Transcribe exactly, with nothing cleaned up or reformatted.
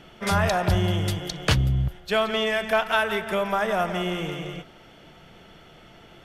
Miami, Jamaica, Alico, Miami.